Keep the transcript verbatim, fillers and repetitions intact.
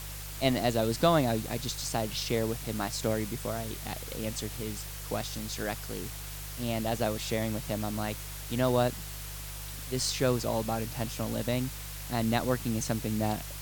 And as I was going, I, I just decided to share with him my story before I uh, answered his questions directly. And as I was sharing with him, I'm like, you know what? This show is all about intentional living, and networking is something that